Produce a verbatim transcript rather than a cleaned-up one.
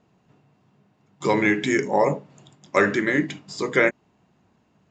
community or ultimate. So currently